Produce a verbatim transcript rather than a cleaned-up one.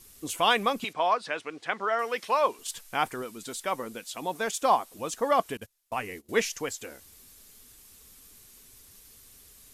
Fine Monkey Paws has been temporarily closed after it was discovered that some of their stock was corrupted by a wish twister.